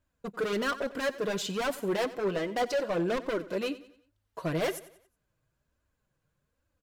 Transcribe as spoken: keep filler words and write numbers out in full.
युक्रेना उपरांत रशिया फुडें पोलंडाचेर हल्लो करतली, खरेंच?